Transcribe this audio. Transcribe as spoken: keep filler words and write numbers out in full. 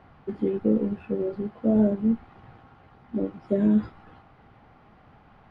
hakurikijwe ubushobozi bwabo mu bya